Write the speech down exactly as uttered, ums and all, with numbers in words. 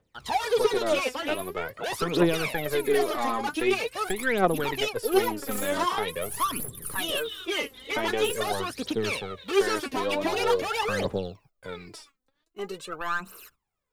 Look it up, right on the back. Some of the other things I do, um, they figured out a way to get the swings in there, kind of. Kind of. Kind of, it works. There's a Ferris wheel and a little carnival, and... And a giraffe.